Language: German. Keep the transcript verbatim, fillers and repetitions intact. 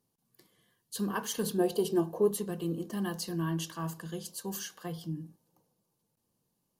Zum Abschluss möchte ich noch kurz über den Internationalen Strafgerichtshof sprechen.